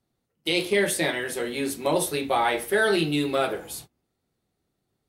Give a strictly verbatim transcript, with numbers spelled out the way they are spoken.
Daycare centers are used mostly by fairly new mothers.